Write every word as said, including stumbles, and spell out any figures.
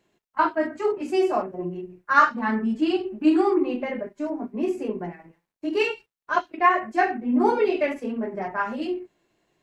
अब बच्चों इसे सॉल्व करेंगे। आप ध्यान दीजिए, डिनोमिनेटर बच्चों हमने सेम बना लिया, ठीक है। अब बेटा जब डिनोमिनेटर सेम बन जाता है